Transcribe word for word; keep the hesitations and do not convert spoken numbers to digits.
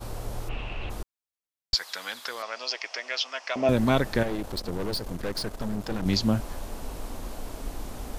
Exactamente, o a menos de que tengas una cama de marca y pues te vuelves a comprar exactamente la misma.